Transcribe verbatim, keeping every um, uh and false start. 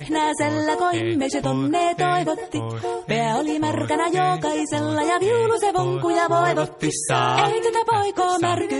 Näsellä koimme se tonne toivotti. Pää oli märkänä jokaisella ja viulu se vonkuja voivotti. Ei tätä poikoo märky.